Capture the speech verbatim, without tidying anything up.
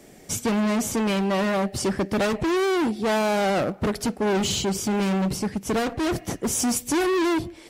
семейная психотерапия. Я практикующий семейный психотерапевт системный.